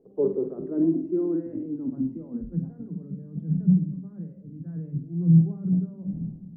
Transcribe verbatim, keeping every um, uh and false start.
Tradizione e innovazione. Quest'anno quello che ho cercato di fare è di dare uno sguardo